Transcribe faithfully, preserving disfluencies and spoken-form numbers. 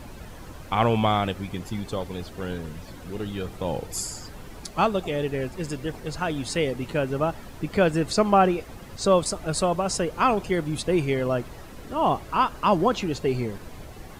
I don't mind if we continue talking as friends. What are your thoughts? I look at it as is the diff- it's how you say it, because if I because if somebody so if so if I say I don't care if you stay here, like no, I, I want you to stay here.